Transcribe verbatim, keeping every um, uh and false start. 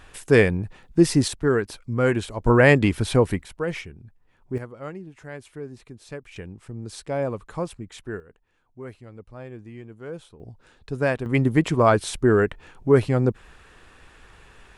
Then, this is spirit's modus operandi for self-expression. We have only to transfer this conception from the scale of cosmic spirit working on the plane of the universal to that of individualized spirit working on the